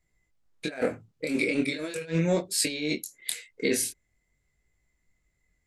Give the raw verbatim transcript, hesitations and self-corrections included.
Claro, en, en kilómetros mismo sí es